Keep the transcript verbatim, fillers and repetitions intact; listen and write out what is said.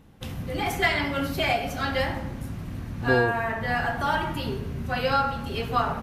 The next slide I'm going to share is on the uh, the authority for your B T A form.